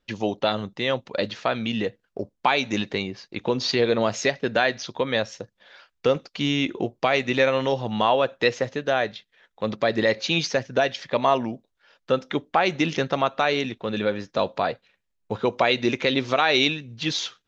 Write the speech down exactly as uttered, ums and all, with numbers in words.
de voltar no tempo é de família. O pai dele tem isso. E quando chega numa certa idade, isso começa. Tanto que o pai dele era normal até certa idade. Quando o pai dele atinge certa idade, fica maluco. Tanto que o pai dele tenta matar ele quando ele vai visitar o pai. Porque o pai dele quer livrar ele disso.